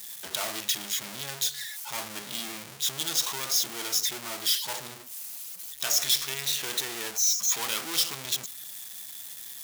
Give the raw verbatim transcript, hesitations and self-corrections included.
David telefoniert, haben mit ihm zumindest kurz über das Thema gesprochen. Das Gespräch hört ihr jetzt vor der ursprünglichen